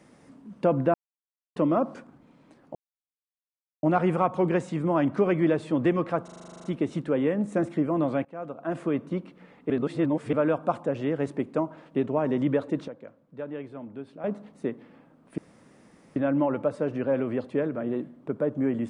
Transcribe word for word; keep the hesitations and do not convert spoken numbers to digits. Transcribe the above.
top-down, bottom-up. On arrivera progressivement à une co-régulation démocratique et citoyenne s'inscrivant dans un cadre info-éthique et des valeurs partagées respectant les droits et les libertés de chacun. Dernier exemple, deux slides, c'est finalement le passage du réel au virtuel, ben, il ne peut pas être mieux illustré.